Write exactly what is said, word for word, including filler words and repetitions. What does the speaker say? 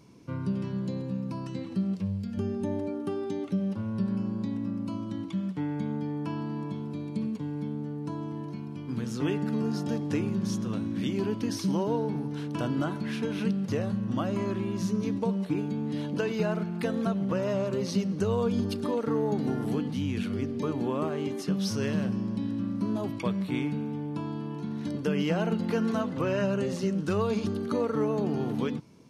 Ми звикли з дитинства вірити слову, та наше життя має різні боки. Доярка на березі доїть корову, в воді ж відбивається все навпаки. Доярка на березі доїть корову, в воді